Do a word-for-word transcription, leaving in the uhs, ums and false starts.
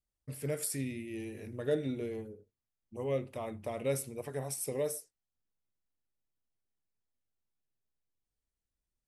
في نفس المجال اللي هو بتاع بتاع الرسم ده، فاكر حصص الرسم؟